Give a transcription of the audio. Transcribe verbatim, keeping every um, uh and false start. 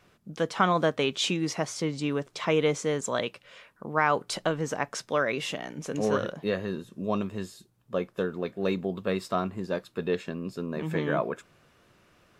the tunnel that they choose has to do with Titus's like route of his explorations, and or, so yeah, his one of his like they're like labeled based on his expeditions, and they mm-hmm. figure out which